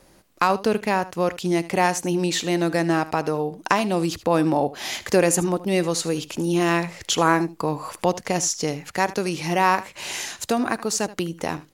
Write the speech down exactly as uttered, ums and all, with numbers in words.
Autorka a tvorkyňa krásnych myšlienok a nápadov, aj nových pojmov, ktoré zhmotňuje vo svojich knihách, článkoch, v podcaste, v kartových hrách, v tom, ako sa pýta,